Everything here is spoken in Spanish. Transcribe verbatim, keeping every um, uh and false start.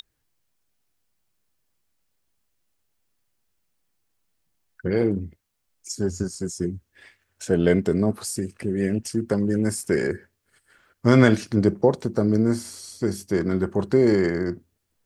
Ok. Sí, sí, sí, sí. Excelente, ¿no? Pues sí, qué bien. Sí, también este. Bueno, en el, el deporte también es, este, en el deporte.